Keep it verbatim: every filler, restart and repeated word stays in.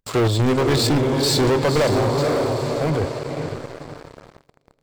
Florzinha, vou ver se, se eu vou para gravar. Vamos ver.